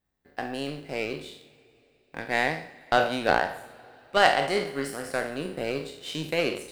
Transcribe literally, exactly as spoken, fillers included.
a meme page, okay, of you guys. But I did recently start a new page, She Fades.